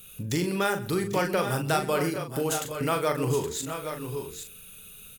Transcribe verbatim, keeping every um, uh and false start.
दिनमा दुई पल्ट भन्दा बढी पोस्ट नगर्नुहोस्।